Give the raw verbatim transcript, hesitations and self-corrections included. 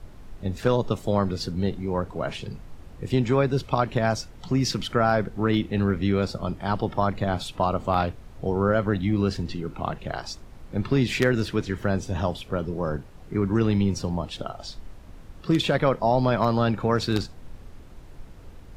and fill out the form to submit your question. If you enjoyed this podcast, please subscribe, rate, and review us on Apple Podcasts, Spotify, or wherever you listen to your podcast. And please share this with your friends to help spread the word. It would really mean so much to us. Please check out all my online courses